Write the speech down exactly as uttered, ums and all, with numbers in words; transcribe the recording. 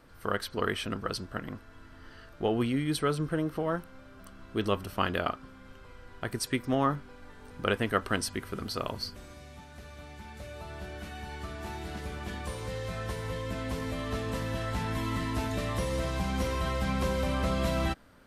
for exploration of resin printing. What will you use resin printing for? We'd love to find out. I could speak more, but I think our prints speak for themselves.